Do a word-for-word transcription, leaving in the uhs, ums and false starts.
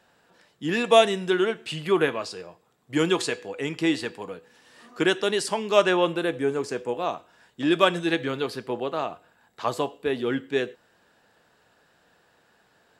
일반인들을 비교를 해봤어요. 면역세포, 엔케이세포를. 그랬더니 성가대원들의 면역세포가 일반인들의 면역세포보다 다섯 배, 열 배